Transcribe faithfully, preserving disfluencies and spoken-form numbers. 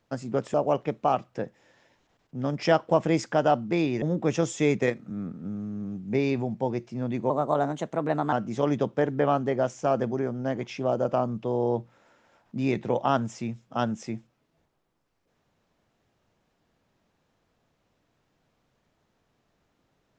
una situazione da qualche parte, non c'è acqua fresca da bere, comunque c'ho sete, mm, bevo un pochettino di Coca-Cola, non c'è problema, ma di solito per bevande gassate pure io non è che ci vada tanto dietro, anzi, anzi.